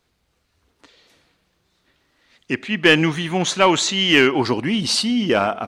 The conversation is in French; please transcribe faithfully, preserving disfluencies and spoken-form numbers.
Et puis, ben, nous vivons cela aussi aujourd'hui, ici, à,